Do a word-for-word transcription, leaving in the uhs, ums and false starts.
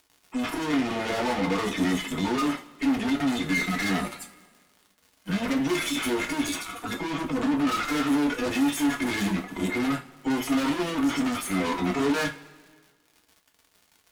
Устроенного мировом обороте нефтегора идет неизвестный климат. Новогодский офис также подробно рассказывает о действиях президента Путина по установлению государственного контроля